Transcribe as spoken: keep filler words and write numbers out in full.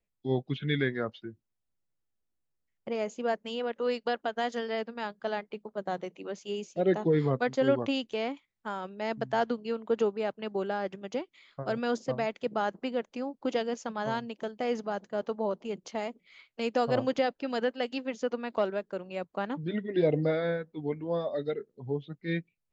वो कुछ नहीं लेंगे आपसे? अरे ऐसी बात नहीं है, बट वो एक बार पता चल जाए तो मैं अंकल आंटी को बता देती, बस यही सीन अरे था। कोई बात बट नहीं, कोई चलो बात ठीक है। हाँ, मैं नहीं। बता दूंगी उनको जो भी आपने बोला आज मुझे। और हाँ मैं उससे हाँ बैठ के बात भी करती हूँ, कुछ अगर हाँ समाधान निकलता है इस बात का तो बहुत ही अच्छा है। नहीं तो अगर हाँ। मुझे आपकी मदद लगी फिर से तो मैं कॉल बैक करूंगी आपको, है ना। बिल्कुल यार, मैं तो बोलूँगा अगर हो सके